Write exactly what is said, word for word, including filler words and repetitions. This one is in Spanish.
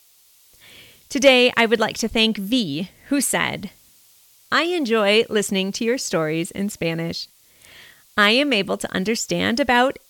Today, I would like to thank V, who said, I enjoy listening to your stories in Spanish. I am able to understand about